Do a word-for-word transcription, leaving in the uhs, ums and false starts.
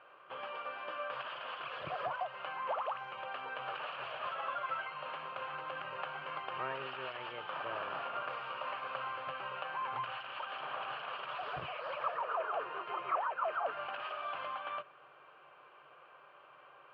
Why do I get the...